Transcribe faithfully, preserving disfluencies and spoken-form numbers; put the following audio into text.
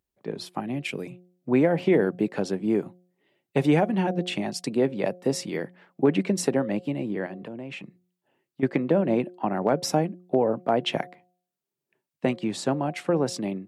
financially. We are here because of you. If you haven't had the chance to give yet this year, would you consider making a year-end donation? You can donate on our website or by check. Thank you so much for listening,